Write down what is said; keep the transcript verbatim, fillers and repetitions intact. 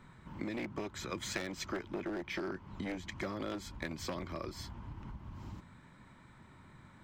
Many books of Sanskrit literature used ganas and sanghas.